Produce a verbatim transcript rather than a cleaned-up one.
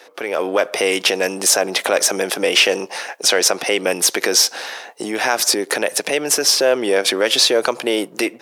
putting up a web page and then deciding to collect some information, sorry, some payments, because you have to connect the payment system, you have to register your company. Did,